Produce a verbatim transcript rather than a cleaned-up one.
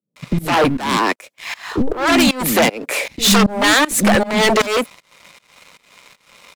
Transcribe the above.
fight back. What do you think? Should mask mandate